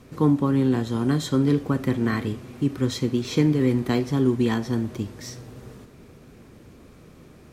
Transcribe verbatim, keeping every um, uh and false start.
que componen la zona són del Quaternari i procedixen de ventalls al·luvials antics.